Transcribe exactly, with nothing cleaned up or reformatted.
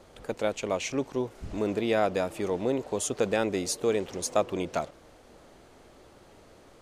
către același lucru, mândria de a fi români cu o sută de ani de istorie într-un stat unitar.